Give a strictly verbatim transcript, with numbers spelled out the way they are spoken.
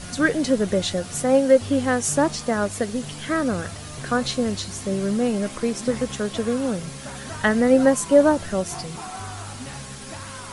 has written to the bishop, saying that he has such doubts that he cannot conscientiously remain a priest of the Church of England, and that he must give up Helston.